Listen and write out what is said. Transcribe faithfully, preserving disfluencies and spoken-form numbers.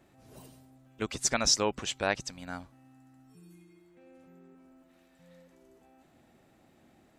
Look, it's gonna slow push back to me now.